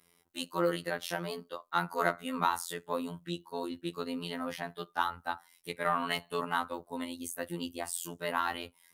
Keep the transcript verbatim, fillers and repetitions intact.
piccolo ritracciamento ancora più in basso e poi un picco, il picco del millenovecentottanta, che però non è tornato come negli Stati Uniti a superare